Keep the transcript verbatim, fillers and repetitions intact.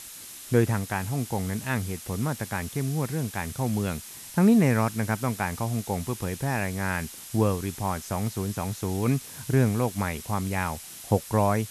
โดยทางการฮ่องกงนั้นอ้างเหตุผลมาตรการเข้มงวดเรื่องการเข้าเมืองทั้งนี้ในรัฐนะครับต้องการเข้าฮ่องกงเพื่อเผยแพร่รายงาน World Report สองพันยี่สิบเรื่องโลกใหม่ความยาวหกร้อย